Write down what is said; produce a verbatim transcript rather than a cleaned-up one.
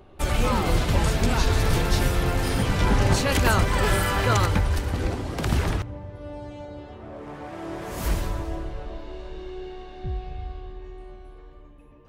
Check out this skunk.